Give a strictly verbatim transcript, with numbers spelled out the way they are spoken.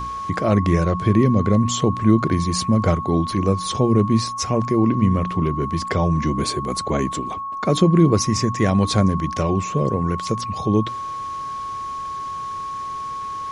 კარგი არაფერია, მაგრამ მსოფლიო კრიზისმა გარკვეულწილად ცხოვრების ცალკეული მიმართულებების გაუმჯობესებაც გვაიძულა. კაცობრიობას ისეთი ამოცანები დაუსვა, რომლებსაც მხოლოდ